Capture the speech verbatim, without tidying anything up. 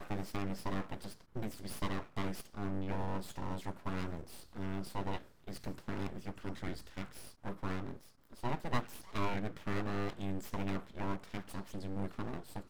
kind of same setup, it just needs to be set up based on your style's requirements, uh, so that is compliant with your country's tax requirements. So hopefully that's a good primer in setting up your tax options in WooCommerce. So